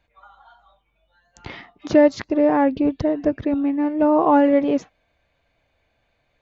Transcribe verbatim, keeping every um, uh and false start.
Judge Gray argued that the criminal law already